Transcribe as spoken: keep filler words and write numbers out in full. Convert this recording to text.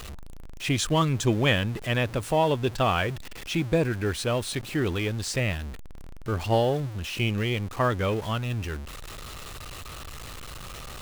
She swung to wind, and at the fall of the tide she bedded herself securely in the sand, her hull, machinery, and cargo uninjured.